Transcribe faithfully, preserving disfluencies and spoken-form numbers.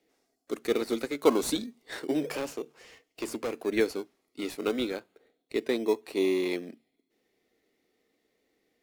Porque resulta que conocí un caso que es súper curioso y es una amiga que tengo que